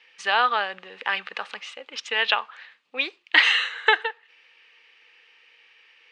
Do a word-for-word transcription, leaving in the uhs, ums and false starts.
bizarre euh, de Harry Potter cinq six sept et j'étais là genre oui.